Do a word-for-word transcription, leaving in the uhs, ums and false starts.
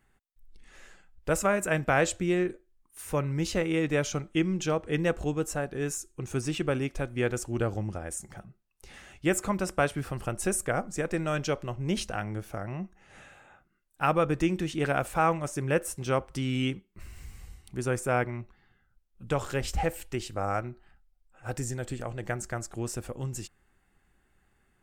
Das war jetzt ein Beispiel von Michael, der schon im Job, in der Probezeit ist und für sich überlegt hat, wie er das Ruder rumreißen kann. Jetzt kommt das Beispiel von Franziska. Sie hat den neuen Job noch nicht angefangen, aber bedingt durch ihre Erfahrung aus dem letzten Job, die, wie soll ich sagen, doch recht heftig waren, hatte sie natürlich auch eine ganz, ganz große Verunsicherung.